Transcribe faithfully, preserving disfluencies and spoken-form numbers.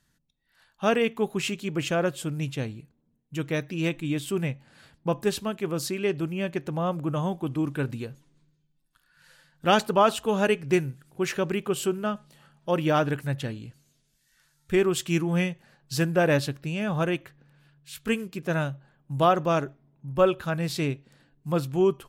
ہر ایک کو خوشی کی بشارت سننی چاہیے جو کہتی ہے کہ یسوع نے بپتسمہ کے وسیلے دنیا کے تمام گناہوں کو دور کر دیا۔ راست باز کو ہر ایک دن خوشخبری کو سننا اور یاد رکھنا چاہیے، پھر اس کی روحیں زندہ رہ سکتی ہیں اور ہر ایک سپرنگ کی طرح بار بار بل کھانے سے مضبوط